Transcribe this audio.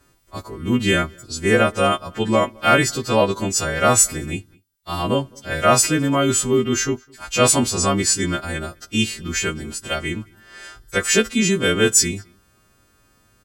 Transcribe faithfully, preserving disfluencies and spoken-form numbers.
ako ľudia, zvieratá a podľa Aristotela dokonca aj rastliny. Áno, aj rastliny majú svoju dušu a časom sa zamyslíme aj nad ich duševným zdravím. Tak všetky živé veci